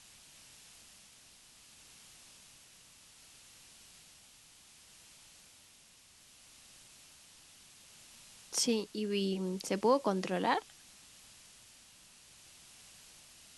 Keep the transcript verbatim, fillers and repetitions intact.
Sí, ¿y, y se pudo controlar?